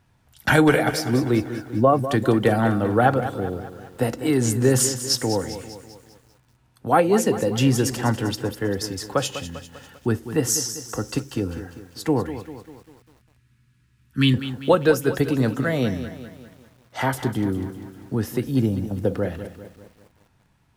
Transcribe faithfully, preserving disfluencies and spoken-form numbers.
I would absolutely love to go down the rabbit hole that is this story. Why is it that Jesus counters the Pharisees' question with this particular story? I mean, what does the picking of grain have to do with the eating of the bread?